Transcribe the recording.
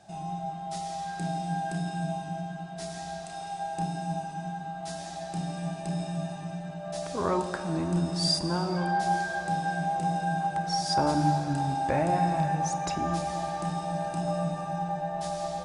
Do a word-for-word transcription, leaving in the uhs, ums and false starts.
Broken in the snow, the sun bares teeth.